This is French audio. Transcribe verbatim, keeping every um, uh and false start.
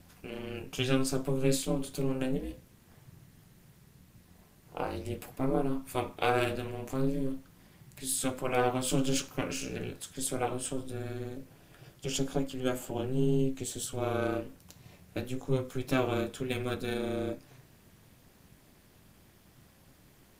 Tu gères sa progression tout au long de l'anime? Ah, il est pour pas mal, hein. Enfin, ah, de mon point de vue, hein. Que ce soit pour la ressource de chakra, que ce soit la ressource de, de chakra qu'il lui a fourni, que ce soit bah, du coup plus tard euh, tous les modes euh,